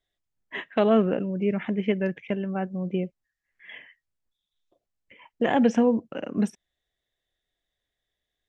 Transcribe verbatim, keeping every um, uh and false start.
خلاص بقى المدير، محدش يقدر يتكلم بعد المدير. لا بس هو، بس